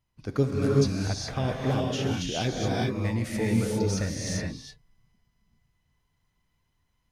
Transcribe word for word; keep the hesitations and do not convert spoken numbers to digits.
The government had carte blanche to outlaw any form of dissent.